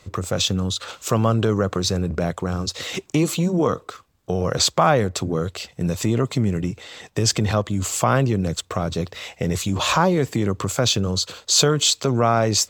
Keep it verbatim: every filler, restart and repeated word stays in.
professionals from underrepresented backgrounds. If you work or aspire to work in the theater community, this can help you find your next project. And if you hire theater professionals, search the Rise